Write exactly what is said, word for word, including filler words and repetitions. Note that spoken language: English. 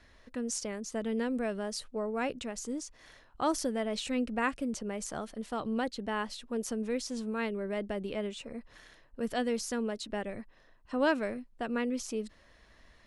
circumstance that a number of us wore white dresses, also that I shrank back into myself and felt much abashed when some verses of mine were read by the editor, with others so much better. However, that mine received